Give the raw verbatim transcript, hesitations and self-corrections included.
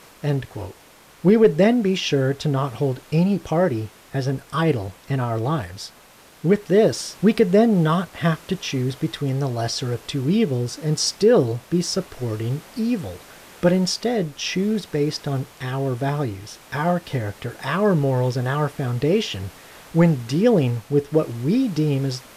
End quote. We would then be sure to not hold any party as an idol in our lives. With this, we could then not have to choose between the lesser of two evils and still be supporting evil, but instead choose based on our values, our character, our morals, and our foundation when dealing with what we deem as